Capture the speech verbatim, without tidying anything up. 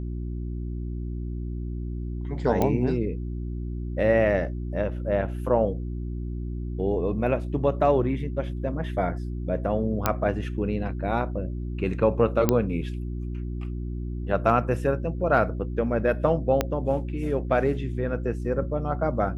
Como que é o nome mesmo? Aí é, é, é From. Ou, ou melhor, se tu botar a origem, tu acha que até mais fácil. Vai estar um rapaz escurinho na capa, que ele que é o protagonista. Já tá na terceira temporada, pra tu ter uma ideia, tão bom, tão bom que eu parei de ver na terceira pra não acabar.